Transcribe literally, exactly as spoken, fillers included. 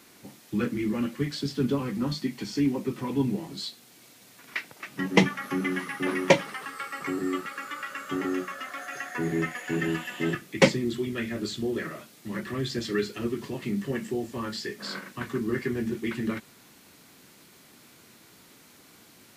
Let me run a quick system diagnostic to see what the problem was. It seems we may have a small error. My processor is overclocking zero point four five six. I could recommend that we conduct